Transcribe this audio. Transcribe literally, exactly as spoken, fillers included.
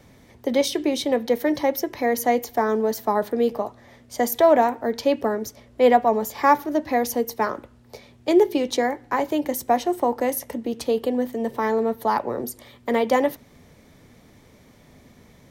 The distribution of different types of parasites found was far from equal. Cestoda, or tapeworms, made up almost half of the parasites found. In the future, I think a special focus could be taken within the phylum of flatworms and identify